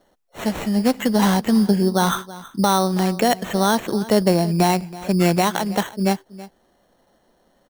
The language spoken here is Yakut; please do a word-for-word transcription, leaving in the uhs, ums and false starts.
Сарсыныгар чугаһаатын быһыылаах, баалынарга сылаас уута бэрэннээр, сэниэлээх ардахтына